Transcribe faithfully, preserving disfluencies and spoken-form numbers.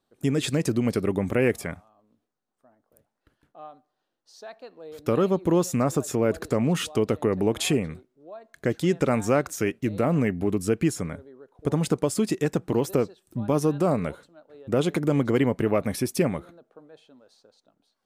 и начинайте думать о другом проекте. Второй вопрос нас отсылает к тому, что такое блокчейн. Какие транзакции и данные будут записаны? Потому что, по сути, это просто база данных, даже когда мы говорим о приватных системах.